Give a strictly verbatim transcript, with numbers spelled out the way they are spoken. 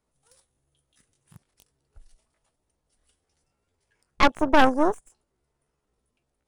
А тебя есть?